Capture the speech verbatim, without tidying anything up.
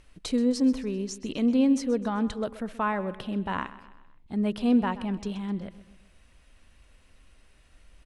Twos and threes, the Indians who had gone to look for firewood came back, and they came back empty-handed.